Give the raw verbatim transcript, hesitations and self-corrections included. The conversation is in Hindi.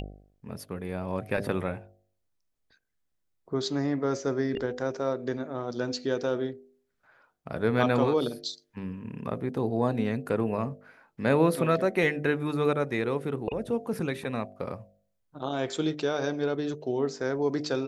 बस बढ़िया। और क्या चल रहा है? कुछ नहीं, बस अभी बैठा था। डिनर लंच किया था अभी। अरे मैंने आपका वो हुआ लंच? हम्म, अभी तो हुआ नहीं है, करूँगा। मैं वो सुना ओके। था कि इंटरव्यूज वगैरह दे रहे हो, फिर हुआ जॉब का सिलेक्शन आपका? हाँ, एक्चुअली क्या है, मेरा भी जो कोर्स है वो अभी चल